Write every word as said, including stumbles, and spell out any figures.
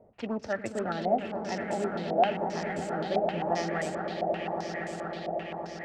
To be perfectly honest, I've always loved to have to celebrate, and then like